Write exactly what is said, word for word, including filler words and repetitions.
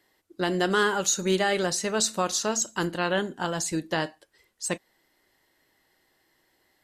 L'endemà el sobirà i les seves forces entraren a la ciutat, saquejant-la.